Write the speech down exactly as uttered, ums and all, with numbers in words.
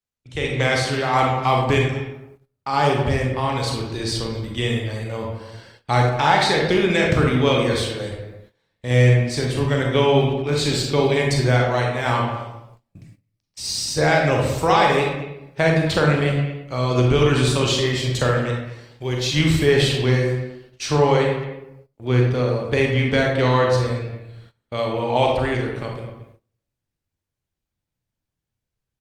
Cake Master, I've, I've been, I've been honest with this from the beginning. You know, I, I actually I threw the net pretty well yesterday, and since we're gonna go, let's just go into that right now. Saturday, no, Friday had the tournament, uh, the Builders Association tournament, which you fished with Troy, with uh, Bayview Backyards, and uh, well, all three of their companies.